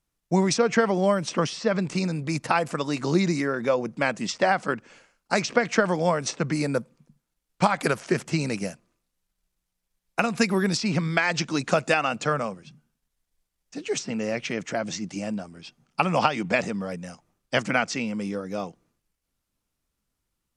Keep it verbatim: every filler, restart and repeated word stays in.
When we saw Trevor Lawrence throw seventeen and be tied for the league lead a year ago with Matthew Stafford, I expect Trevor Lawrence to be in the pocket of fifteen again. I don't think we're going to see him magically cut down on turnovers. It's interesting they actually have Travis Etienne numbers. I don't know how you bet him right now after not seeing him a year ago.